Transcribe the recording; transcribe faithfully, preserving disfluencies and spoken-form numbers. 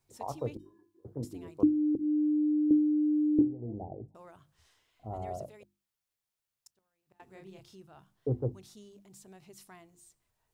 So team interesting idea. Really like. Torah. And there's a very story about Rabbi Akiva when he and some of his friends